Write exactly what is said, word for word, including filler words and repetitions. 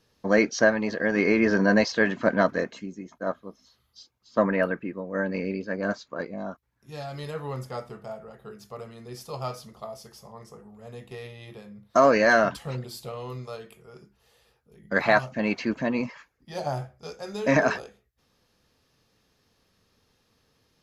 late seventies, early eighties, and then they started putting out that cheesy stuff with so many other people were in the eighties, I guess. But yeah. Yeah, I mean, everyone's got their bad records, but I mean, they still have some classic songs like Renegade and oh yeah, Turn to Stone, like, uh, like or Halfpenny, uh, Two Penny. Yeah, and they're, yeah. they're like,